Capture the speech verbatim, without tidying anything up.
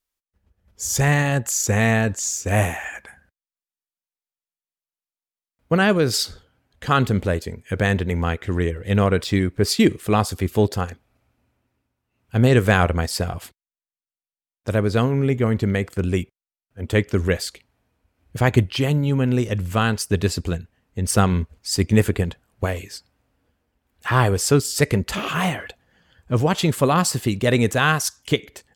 Sad, sad, sad. When I was contemplating abandoning my career in order to pursue philosophy full-time, I made a vow to myself that I was only going to make the leap and take the risk if I could genuinely advance the discipline in some significant ways. I was so sick and tired of watching philosophy getting its ass kicked